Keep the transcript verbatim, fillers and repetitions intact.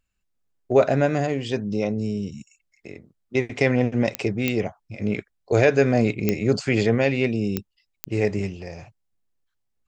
وأمامها يوجد يعني بركة من الماء كبيرة يعني، وهذا ما ي- يضفي جمالية ل- لهذه ال-